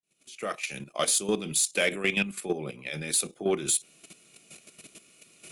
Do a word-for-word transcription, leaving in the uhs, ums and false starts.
destruction, I saw them staggering and falling, and their supporters